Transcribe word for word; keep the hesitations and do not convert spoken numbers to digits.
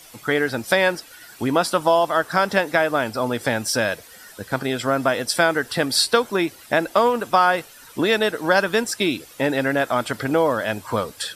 creators and fans. We must evolve our content guidelines, OnlyFans said. The company is run by its founder, Tim Stokely, and owned by Leonid Radovinsky, an internet entrepreneur, end quote.